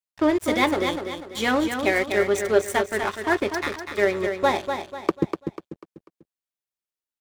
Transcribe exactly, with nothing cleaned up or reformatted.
Coincidentally, Joan's character was to have suffered a heart attack during the play.